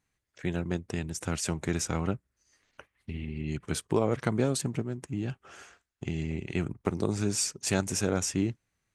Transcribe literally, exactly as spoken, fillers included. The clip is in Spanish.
finalmente en esta versión que eres ahora. Y pues pudo haber cambiado simplemente y ya. Y, y, pero entonces, si antes era así,